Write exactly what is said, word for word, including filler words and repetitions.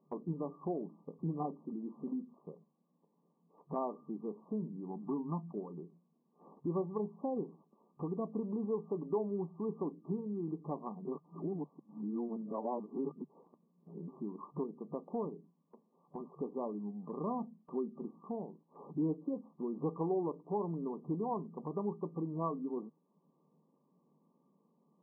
и нашелся, и начали веселиться. Старший же сын его был на поле, и, возвращаясь, когда приблизился к дому, услышал пение и ликование. И он давал жирный. Что это такое? Он сказал ему: брат твой пришел, и отец твой заколол откормленного теленка, потому что принял его